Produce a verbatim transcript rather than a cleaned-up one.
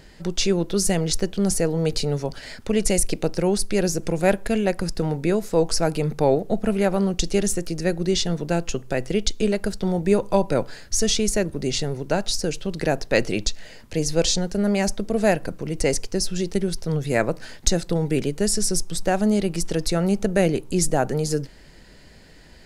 Бучилото, землището на село Мичиново. Полицейски патрул спира за проверка лек автомобил Volkswagen Polo, управляван от четиридесет и две годишен водач от Петрич, и лек автомобил Opel с шейсет годишен водач, също от град Петрич. При извършената на място проверка полицейските служители установяват, че автомобилите са с поставени регистрационни табели, издадени за